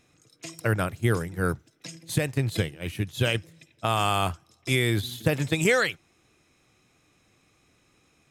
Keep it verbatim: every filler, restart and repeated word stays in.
or not hearing, her sentencing, I should say, uh, is sentencing hearing.